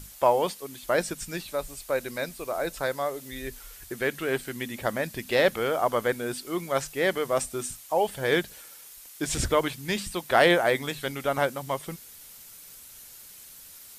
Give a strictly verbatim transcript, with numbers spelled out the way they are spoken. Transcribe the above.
baust, und ich weiß jetzt nicht, was es bei Demenz oder Alzheimer irgendwie eventuell für Medikamente gäbe, aber wenn es irgendwas gäbe, was das aufhält, ist es, glaube ich, nicht so geil eigentlich, wenn du dann halt nochmal fünf